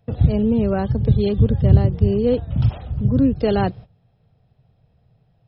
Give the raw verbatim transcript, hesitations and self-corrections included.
ilmihii waa ka bixiyay guri kala geeyay guri kala